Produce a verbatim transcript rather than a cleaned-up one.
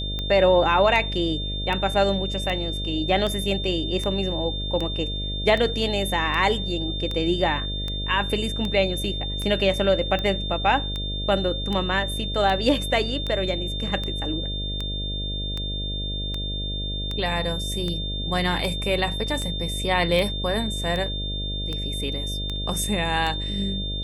pero ahora que ya han pasado muchos años, que ya no se siente eso mismo, como que ya no tienes a alguien que te diga, ah, feliz cumpleaños, hija, sino que ya solo de parte de tu papá, cuando tu mamá sí todavía está allí, pero ya ni siquiera te saluda. Claro, sí. Bueno, es que las fechas especiales pueden ser difíciles. O sea,